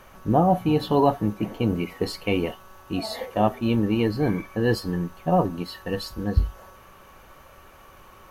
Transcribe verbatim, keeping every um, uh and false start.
Maɣef ay ssuḍafent akkin deg tfaska-a, yessefk ɣef yimedyazen ad aznen kraḍ n yisefra s tmaziɣt.